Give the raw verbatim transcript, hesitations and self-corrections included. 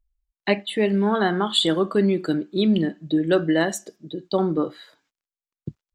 Actuellement, la marche est reconnue comme hymne de l'oblast de Tambov.